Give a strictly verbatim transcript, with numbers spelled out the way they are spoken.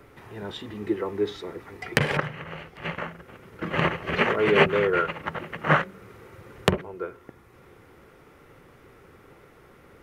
And I'll see if you can get it on this side if I can pick it up. It's right in there on the